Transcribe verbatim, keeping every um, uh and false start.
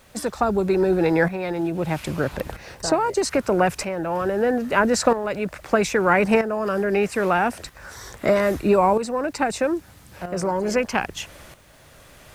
The club would be moving in your hand and you would have to grip it. Got so it. I'll just get the left hand on, and then I'm just going to let you place your right hand on underneath your left. And you always want to touch them oh, as long as they touch.